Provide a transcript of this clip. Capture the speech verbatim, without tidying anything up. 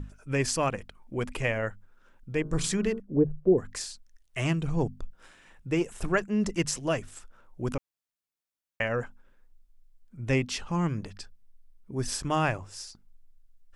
They sought it with care. They pursued it with forks and hope. They threatened its life with a fire. They charmed it with smiles.